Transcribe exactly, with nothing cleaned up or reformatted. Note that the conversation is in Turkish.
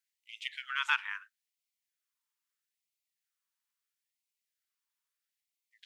İnci kabul eder yani.